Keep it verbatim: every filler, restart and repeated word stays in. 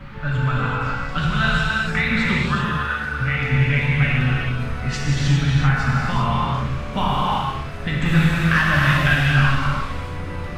As well as, as well as games to work, they make money. It's the super fast and far, far into the anime.